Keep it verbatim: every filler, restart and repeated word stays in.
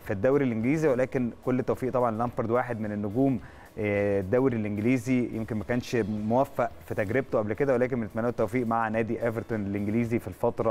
في الدوري الانجليزي، ولكن كل التوفيق طبعا لامبارد، واحد من النجوم الدوري الانجليزي، يمكن ما كانش موفق في تجربته قبل كده، ولكن بنتمنى له التوفيق مع نادي ايفرتون الانجليزي في الفتره